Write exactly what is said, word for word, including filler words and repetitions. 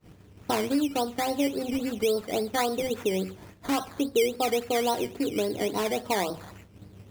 Funding from private individuals and foundations helps to pay for the solar equipment and other costs.